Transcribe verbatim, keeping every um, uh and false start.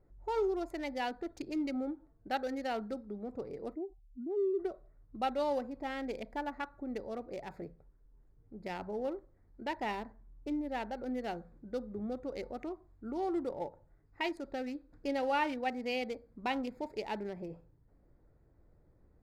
hol wuro Sénégal totti inde mum daɗoniral dogdu moto e oto lolluɗo badowo hitande e kala hakkunde Europe e Afrique jaabowol Dakar innira daɗoniral dogdu moto e oto loluɗo o hay so tawi ina wawi waɗirede bange fof e aduna he